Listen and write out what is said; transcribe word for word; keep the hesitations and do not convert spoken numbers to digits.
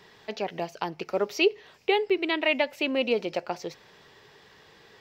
cerdas anti korupsi, dan pimpinan redaksi media Jajak Kasus.